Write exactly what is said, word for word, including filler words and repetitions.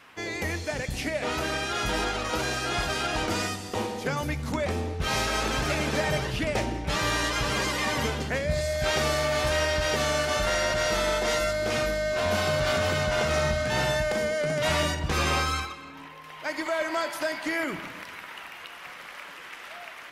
That a kid? Tell me quick, ain't that a kid? Hey. Thank you very much, thank you.